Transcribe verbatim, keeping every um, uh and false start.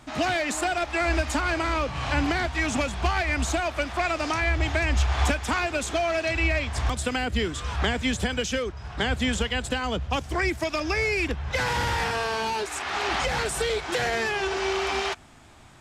Play set up during the timeout, and Matthews was by himself in front of the Miami bench to tie the score at eighty-eight. Bounce to Matthews. Matthews ten to shoot. Matthews against Allen. A three for the lead. Yes! Yes, he did!